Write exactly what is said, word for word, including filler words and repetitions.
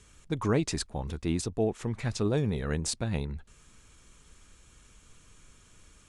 The greatest quantities are bought from Catalonia in Spain.